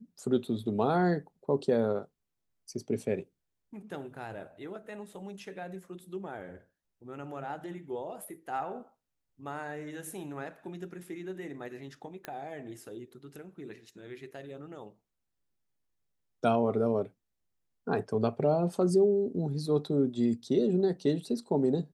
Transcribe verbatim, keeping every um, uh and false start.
frutos do mar? Qual que é a... vocês preferem? Então, cara, eu até não sou muito chegado em frutos do mar. O meu namorado, ele gosta e tal, mas assim, não é a comida preferida dele, mas a gente come carne, isso aí, tudo tranquilo. A gente não é vegetariano, não. Da hora, da hora. Ah, então dá pra fazer um, um risoto de queijo, né? Queijo vocês comem, né?